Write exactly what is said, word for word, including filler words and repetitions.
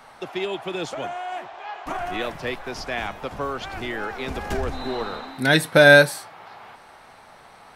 The field for this one. He'll take the snap, the first here in the fourth quarter. Nice pass.